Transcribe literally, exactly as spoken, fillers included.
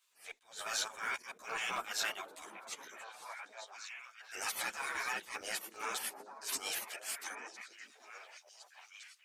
Zväzok ako najmagazeňov korupcie. Nasleduje veľká miestnosť s nízkym stromom.